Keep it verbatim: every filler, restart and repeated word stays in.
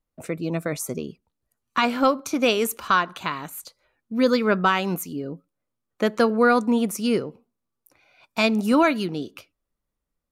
Stanford University. I hope today's podcast really reminds you that the world needs you, and you're unique.